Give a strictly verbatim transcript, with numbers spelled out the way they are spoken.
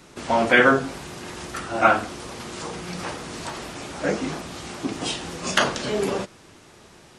All in favor? Aye. Thank you.